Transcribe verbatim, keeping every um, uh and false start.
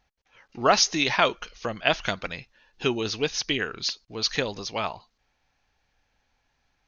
Rusty Houck from F Company, who was with Spears, was killed as well.